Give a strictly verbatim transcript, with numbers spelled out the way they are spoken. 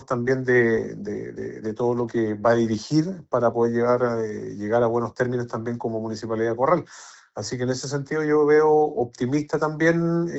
también de, de, de, de todo lo que va a dirigir para poder llegar a, llegar a buenos términos también como Municipalidad de Corral. Así que en ese sentido yo veo optimista también